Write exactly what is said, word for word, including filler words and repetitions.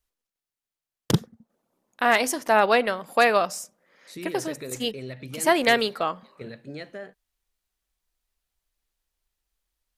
Ah, eso estaba bueno, juegos. Sí, Creo que o eso sea, que, de que sí, en la que sea piñata, en, dinámico. en la piñata